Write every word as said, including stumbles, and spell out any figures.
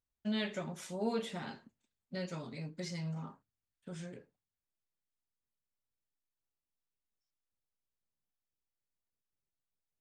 那种服务权那种也不行吗？就是